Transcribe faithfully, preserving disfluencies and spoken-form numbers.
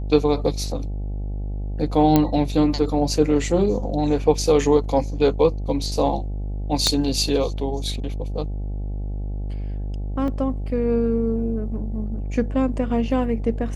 de vraies personnes. Et quand on vient de commencer le jeu, on est forcé à jouer contre des bots, comme ça on, on s'initie à tout ce qu'il faut faire. Ah, donc, euh, tu peux interagir avec des personnes.